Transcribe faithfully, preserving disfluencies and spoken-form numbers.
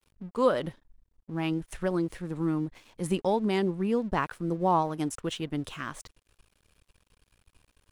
"Good," rang thrilling through the room as the old man reeled back from the wall against which he had been cast.